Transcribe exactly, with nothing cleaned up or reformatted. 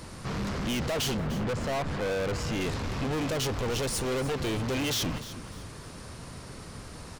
и также ДОСААФ России. Мы будем также продолжать свою работу и в дальнейшем.